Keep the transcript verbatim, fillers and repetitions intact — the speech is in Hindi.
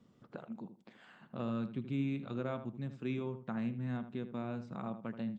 भुगतान को। अ, क्योंकि अगर आप उतने फ्री हो, टाइम है आपके पास, आप अटेंशन